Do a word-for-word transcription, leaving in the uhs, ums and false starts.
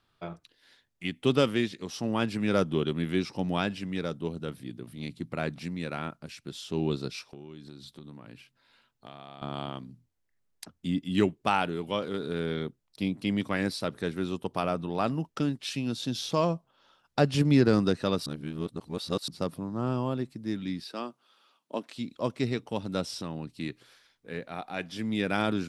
Ah. E toda vez, eu sou um admirador, eu me vejo como admirador da vida. Eu vim aqui para admirar as pessoas, as coisas e tudo mais. Ah, e, e eu paro, eu, eu, quem, quem me conhece sabe que às vezes eu tô parado lá no cantinho, assim, só admirando aquela cena. Você sabe, falando, ah, olha que delícia, ó, ó, que, ó que recordação aqui. É, a, admirar os